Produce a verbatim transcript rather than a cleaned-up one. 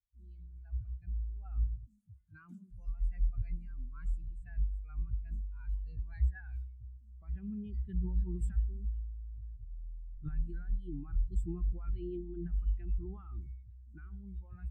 ingin mendapatkan uang. Namun pola sepakannya masih bisa diselamatkan Aston Hazard. Pada menit ke dua puluh satu, lagi-lagi Marcus McQuarrie yang mendapatkan peluang. Namun pola